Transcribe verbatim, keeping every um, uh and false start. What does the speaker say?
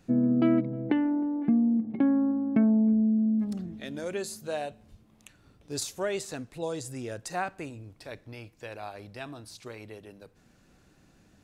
And notice that this phrase employs the uh, tapping technique that I demonstrated in the